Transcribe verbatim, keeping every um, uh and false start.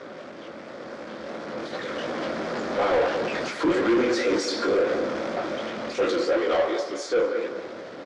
Wow, food really tastes good. Which is, I mean, obvious, but still.